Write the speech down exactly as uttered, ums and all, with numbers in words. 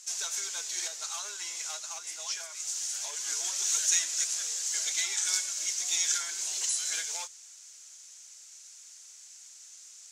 Dafür natürlich an alle, an alle Leute, auch über hundertprozentig übergehen können, weitergehen können. Für den